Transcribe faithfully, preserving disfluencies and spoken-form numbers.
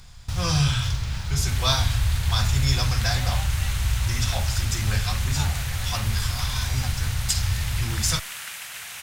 รู้สึกว่ามาที่นี่แล้วมันได้แบบดีท็อกซ์จริงๆเลยครับรู้สึกผ่อนคลายอยากจะอยู่อีกสัก